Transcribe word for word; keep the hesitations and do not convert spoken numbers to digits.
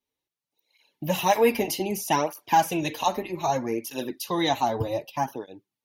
The highway continues south, passing the Kakadu Highway to the Victoria Highway at Katherine.